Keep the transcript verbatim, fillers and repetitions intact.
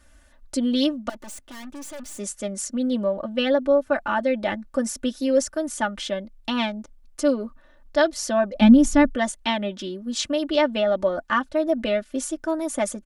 to live but a scanty subsistence minimum available for other than conspicuous consumption, and two. To absorb any surplus energy which may be available after the bare physical necessities